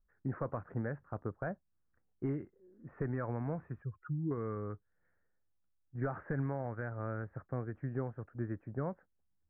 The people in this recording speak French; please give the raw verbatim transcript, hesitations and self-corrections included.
une fois par trimestre à peu près. Et ces meilleurs moments, c'est surtout euh, du harcèlement envers euh, certains étudiants, surtout des étudiantes,